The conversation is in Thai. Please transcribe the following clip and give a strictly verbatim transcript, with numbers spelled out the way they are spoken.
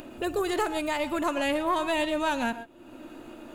แล้วกูจะทำยังไงกูทำอะไรให้พ่อแม่ได้บ้างอะ